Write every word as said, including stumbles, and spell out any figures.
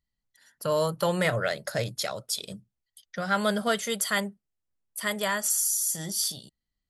都都没有人可以交接，就他们会去参参加实习，